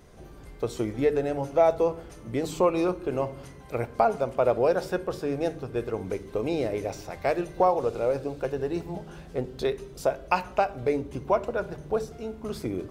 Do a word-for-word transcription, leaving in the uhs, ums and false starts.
Entonces hoy día tenemos datos bien sólidos que nos respaldan para poder hacer procedimientos de trombectomía, ir a sacar el coágulo a través de un cateterismo entre, o sea, hasta veinticuatro horas después inclusive.